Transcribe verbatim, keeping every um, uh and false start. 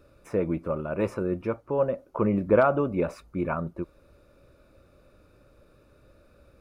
seguito alla resa del Giappone con il grado di aspirante.